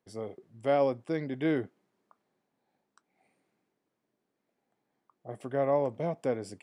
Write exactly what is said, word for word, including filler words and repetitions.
It's a valid thing to do. I forgot all about that as a kid.